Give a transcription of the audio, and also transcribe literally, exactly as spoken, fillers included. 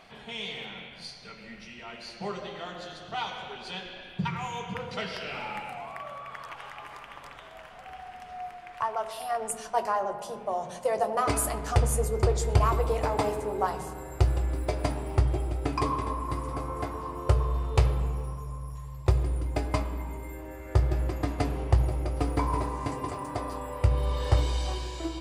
Hands. W G I Sport of the Arts is proud to present Pow Percussion. I love hands like I love people. They're the maps and compasses with which we navigate our way through life.